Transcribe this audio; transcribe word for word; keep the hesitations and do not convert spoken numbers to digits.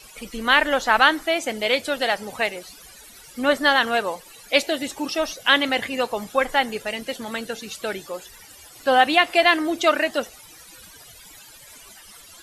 legitimar los avances en derechos de las mujeres. No es nada nuevo. Estos discursos han emergido con fuerza en diferentes momentos históricos. Todavía quedan muchos retos